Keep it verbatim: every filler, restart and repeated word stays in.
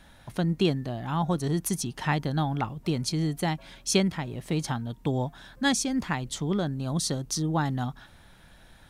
分店的，然后或者是自己开的那种老店，其实在仙台也非常的多。那仙台除了牛舌之外呢，